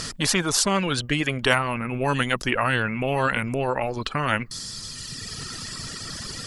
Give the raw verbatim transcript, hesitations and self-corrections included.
You see, the sun was beating down and warming up the iron more and more all the time.